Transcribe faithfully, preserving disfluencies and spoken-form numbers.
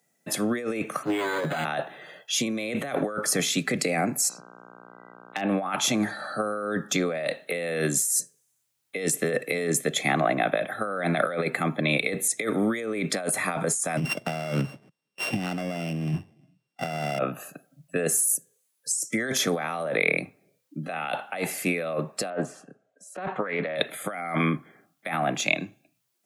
It's really clear that she made that work so she could dance, and watching her do it is is the is the channeling of it. Her and the early company. It's it really does have a sense of channeling of this spirituality that I feel does separate it from Balanchine.